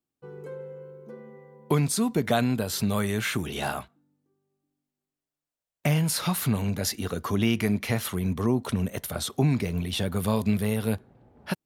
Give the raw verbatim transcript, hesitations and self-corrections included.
Und so begann das neue Schuljahr. Annes Hoffnung, dass ihre Kollegin Catherine Brooke nun etwas umgänglicher geworden wäre,